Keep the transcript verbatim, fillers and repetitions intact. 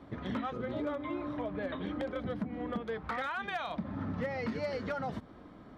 Has venido a mí, joder, mientras me fumo uno de... ¡Cambio! Yeah, yeah, yo no...